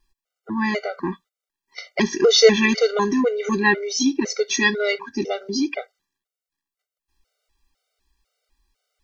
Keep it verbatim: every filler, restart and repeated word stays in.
Ouais, d'accord. Est-ce que j'allais te demander au niveau de la musique, est-ce que tu aimes écouter de la musique?